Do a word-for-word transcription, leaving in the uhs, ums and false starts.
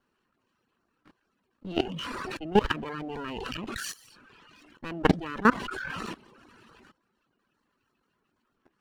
Y ini adalah nilai X dan berjarak